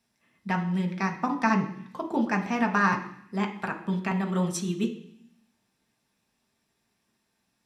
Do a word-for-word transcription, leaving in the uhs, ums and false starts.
ดำเนินการป้องกันควบคุมการแพร่ระบาดและปรับปรุงการดำรงชีวิต